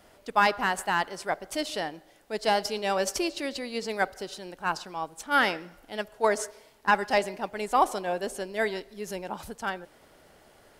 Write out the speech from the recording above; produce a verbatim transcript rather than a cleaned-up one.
To bypass that is repetition, which, as you know, as teachers, you're using repetition in the classroom all the time. And of course, advertising companies also know this, and they're using it all the time.